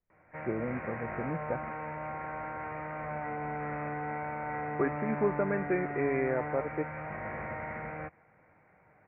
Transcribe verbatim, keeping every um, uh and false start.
que un profesionista. Pues sí, justamente, eh, aparte